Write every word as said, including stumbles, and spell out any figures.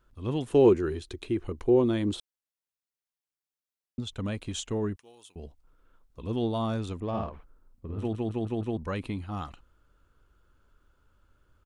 the little forgeries to keep her poor names, to make his story plausible, the little lies of love, the little, little, little, little breaking heart.